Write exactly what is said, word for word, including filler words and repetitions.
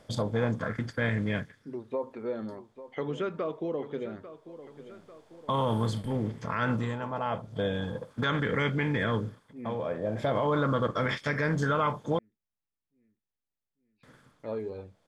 وكده انت اكيد فاهم يعني. بالظبط فاهم اه، حجوزات بقى كوره وكده يعني. اه مظبوط، عندي هنا ملعب آه، جنبي قريب مني قوي. امم. او يعني فاهم، اول لما ببقى محتاج انزل العب كوره ايوه ايوه.